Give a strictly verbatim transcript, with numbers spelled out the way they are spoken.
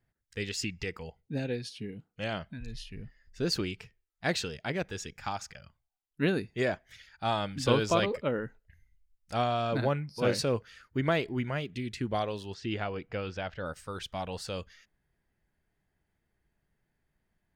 They just see Dickel. That is true. Yeah. That is true. So this week, actually, I got this at Costco. Really? Yeah. Um, so Both it's bottle, like or uh nah, one. Sorry. So we might we might do two bottles. We'll see how it goes after our first bottle. So